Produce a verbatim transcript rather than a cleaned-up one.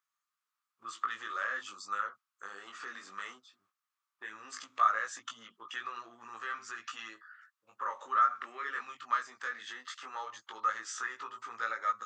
dos privilégios, né? É, infelizmente, tem uns que parece que, porque não, não vemos dizer que um procurador ele é muito mais inteligente que um auditor da Receita ou do que um delegado da